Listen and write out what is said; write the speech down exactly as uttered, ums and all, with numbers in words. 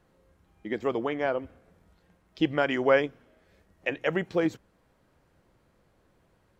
You can throw the wing at them, keep them out of your way, and every place